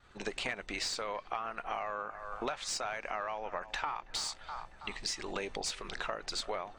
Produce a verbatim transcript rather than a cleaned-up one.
the canopy. So on our left side are all of our tops. You can see the labels from the cards as well.